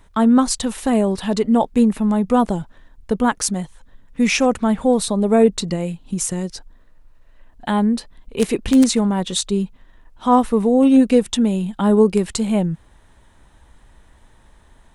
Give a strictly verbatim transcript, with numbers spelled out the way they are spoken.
I must have failed had it not been for my brother, the blacksmith, who shod my horse on the road today," he said. "And, if it please your Majesty, half of all you give to me I will give to him."